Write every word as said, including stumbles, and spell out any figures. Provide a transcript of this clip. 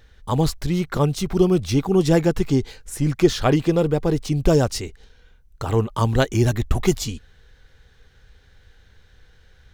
আমার স্ত্রী কাঞ্চিপুরমের যে কোনও জায়গা থেকে সিল্কের শাড়ি কেনার ব্যাপারে চিন্তায় আছে, কারণ আমরা এর আগে ঠকেছি।